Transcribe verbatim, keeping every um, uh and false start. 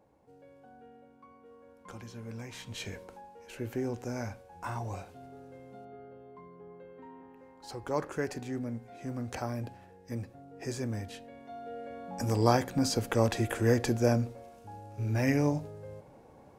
God is a relationship. It's revealed there, our. So God created human, humankind in His image. In the likeness of God He created them, male